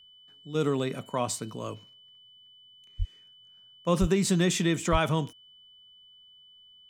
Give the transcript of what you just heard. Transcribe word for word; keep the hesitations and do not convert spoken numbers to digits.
literally across the globe. Both of these initiatives drive home